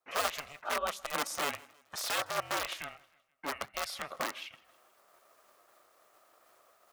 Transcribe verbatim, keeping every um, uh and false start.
Version he published the essay, The Serbian Nation and the Eastern Question.